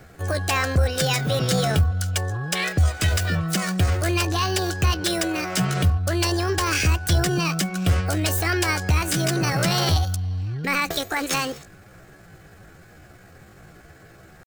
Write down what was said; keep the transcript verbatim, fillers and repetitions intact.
kutambulia vilio. Una gari kadi una, una nyumba hati una, umesoma kazi una, we mahake kwanza.